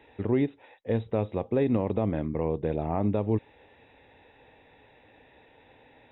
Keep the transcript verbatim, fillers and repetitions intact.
Ruiz estas la plej norda membro de la Anda vulkano.